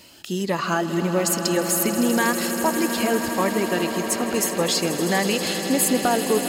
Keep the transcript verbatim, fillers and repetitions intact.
केरा हाल university of सिडनीमा public health पढ्दै गरेकी छब्बीस वर्षीय लुनाले मिस नेपालको